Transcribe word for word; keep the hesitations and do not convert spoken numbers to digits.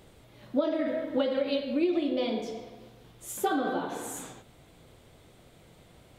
wondered whether it really meant some of us.